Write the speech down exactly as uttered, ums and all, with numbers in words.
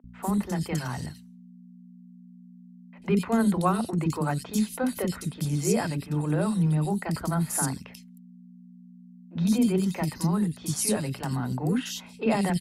Fente latérale. Des points droits ou décoratifs peuvent être utilisés avec l'ourleur numéro quatre-vingt-cinq. Guidez délicatement le tissu avec la main gauche et adaptez